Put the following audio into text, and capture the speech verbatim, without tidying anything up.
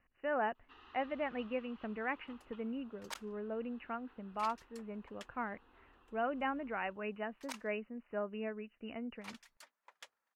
Philip, evidently giving some directions to the Negroes who were loading trunks and boxes into a cart, rode down the driveway just as Grace and Sylvia reached the entrance.